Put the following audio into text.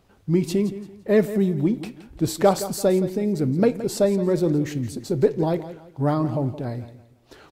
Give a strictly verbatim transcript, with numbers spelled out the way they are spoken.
Meeting every week, discuss the same things and make the same resolutions. It's a bit like Groundhog Day.